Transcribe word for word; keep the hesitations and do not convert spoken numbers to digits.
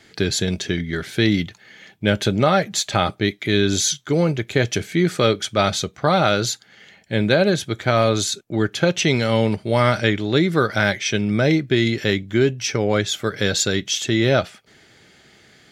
this into your feed. Now, tonight's topic is going to catch a few folks by surprise, and that is because we're touching on why a lever action may be a good choice for S H T F.